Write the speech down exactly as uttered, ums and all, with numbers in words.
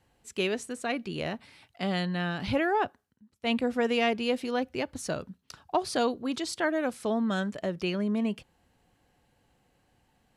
gave us this idea, and uh, hit her up. Thank her for the idea if you like the episode. Also, we just started a full month of daily mini